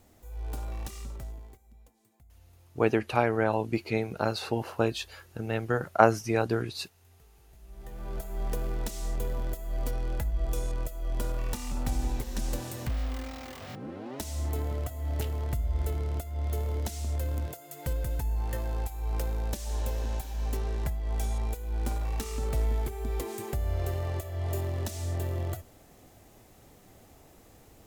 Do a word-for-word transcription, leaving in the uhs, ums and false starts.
Whether Tyrell became as full-fledged a member as the others.